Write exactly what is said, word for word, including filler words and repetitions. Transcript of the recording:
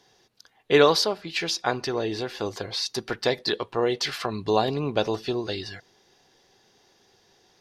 It also features anti-laser filters to protect the operator from blinding battlefield laser.